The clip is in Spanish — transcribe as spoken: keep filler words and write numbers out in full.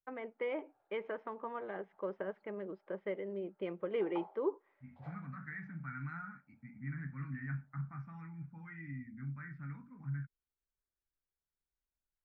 Básicamente, esas son como las cosas que me gusta hacer en mi tiempo libre. ¿Y tú? Y tú me contaste que vives en Panamá y, y vienes de Colombia. ¿Y has, has pasado algún hobby de un país al otro o has